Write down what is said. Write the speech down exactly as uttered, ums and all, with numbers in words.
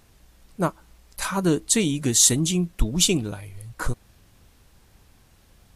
那它的这一个神经毒性的来源可